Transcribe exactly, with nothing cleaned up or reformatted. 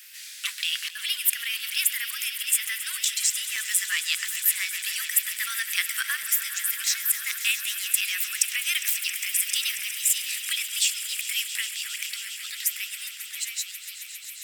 В Ленинском районе Бреста работает пятьдесят одно учреждение образования. Официальная приемка стартовала пятого августа и уже завершится на этой неделе. В ходе проверок в некоторых заведениях комиссии были отмечены некоторые пробелы, которые будут устранены в ближайшие дни.